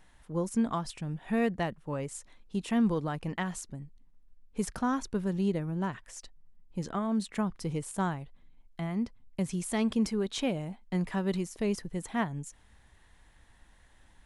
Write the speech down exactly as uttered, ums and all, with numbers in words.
Wilson Ostrom heard that voice, he trembled like an aspen. His clasp of Alida relaxed. His arms dropped to his side, and, as he sank into a chair and covered his face with his hands,